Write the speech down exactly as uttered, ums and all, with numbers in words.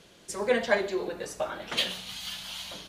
So we're going to try to do it with this bonnet here.